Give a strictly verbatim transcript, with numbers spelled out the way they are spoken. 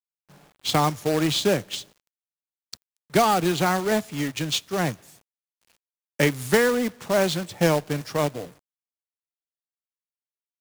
Psalm forty-six. God is our refuge and strength, a very present help in trouble.